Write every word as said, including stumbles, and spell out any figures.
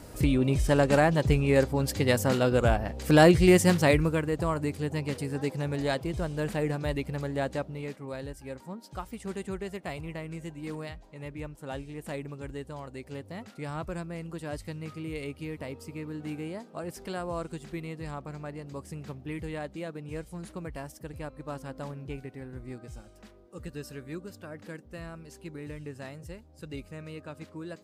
काफी यूनिक सा लग रहा है, नथिंग ईयरफोन्स के जैसा लग रहा है। फिलहाल के लिए से हम साइड में कर देते हैं और देख लेते हैं क्या चीजें देखने मिल जाती है। तो अंदर साइड हमें देखने मिल जाते हैं अपने ये ट्रू वायरलेस ईयरफोन्स, काफी छोटे छोटे से टाइनी टाइनी से दिए हुए हैं। इन्हें भी हम फिलहाल के लिए साइड में कर देते हैं और देख लेते हैं। तो यहाँ पर हमें इनको चार्ज करने के लिए एक ये टाइप सी केबल दी गई है और इसके अलावा और कुछ भी नहीं। तो यहाँ पर हमारी अनबॉक्सिंग कंप्लीट हो जाती है। अब इन ईयरफोन्स को मैं टेस्ट करके आपके पास आता हूँ इनके एक डिटेल रिव्यू के साथ। ओके okay, तो इस रिव्यू को स्टार्ट करते हैं हम इसकी बिल्ड एंड डिज़ाइन से। सो so, देखने में ये काफ़ी कूल लगता